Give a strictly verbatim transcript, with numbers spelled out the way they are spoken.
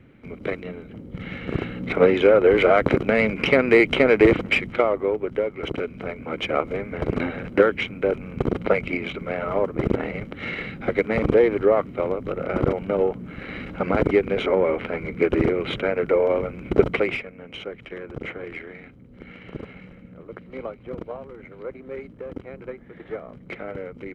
opinion. Some of these others, I could name Kennedy, Kennedy from Chicago, but Douglas doesn't think much of him, and uh, Dirksen doesn't think he's the man ought to be named. I could name David Rockefeller, but I don't know. I might get in this oil thing a good deal, Standard Oil and depletion and Secretary of the Treasury. It looks to me like Joe Butler is a ready-made uh, candidate for the job. Kind of be